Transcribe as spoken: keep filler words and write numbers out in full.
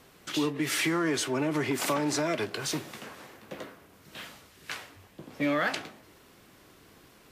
will be furious whenever he finds out it doesn't. You all right?